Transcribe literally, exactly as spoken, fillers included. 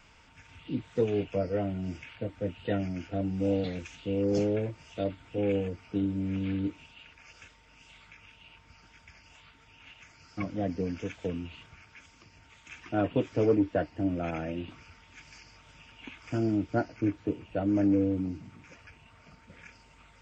อิโตปรังสัพจังธัมโมโสสัพโพติญาติโยมทุกคนพุทธบริษัททั้งหลายทั้งพระภิกษุสามเณร